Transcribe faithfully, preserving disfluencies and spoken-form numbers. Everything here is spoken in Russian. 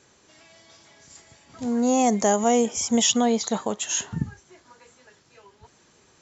не давай смешно если хочешь